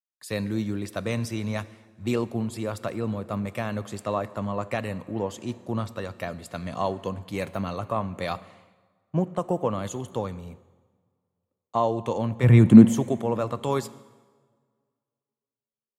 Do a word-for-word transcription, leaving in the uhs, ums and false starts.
Sen lyijyllistä bensiiniä vilkun sijasta ilmoitamme käännöksistä laittamalla käden ulos ikkunasta ja käynnistämme auton kiertämällä kampea, mutta kokonaisuus toimii. Auto on periytynyt sukupolvelta tois...